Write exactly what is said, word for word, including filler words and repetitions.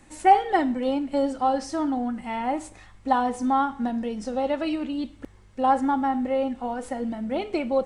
Cell membrane is also known as plasma membrane. So wherever you read plasma membrane or cell membrane, they both